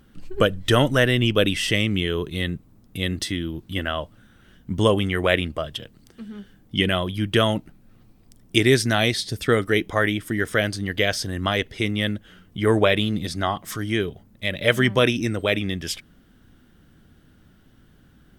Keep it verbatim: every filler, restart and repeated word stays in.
but don't let anybody shame you in into, you know, blowing your wedding budget. Mm-hmm. You know, you don't, it is nice to throw a great party for your friends and your guests. And in my opinion, your wedding is not for you. And everybody mm-hmm. in the wedding industry